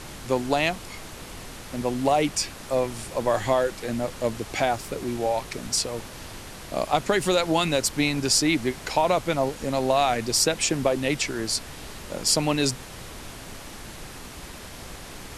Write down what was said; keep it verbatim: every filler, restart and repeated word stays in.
the lamp and the light of, of our heart and of the path that we walk in. So uh, I pray for that one that's being deceived, caught up in a, in a lie. Deception by nature is uh, someone is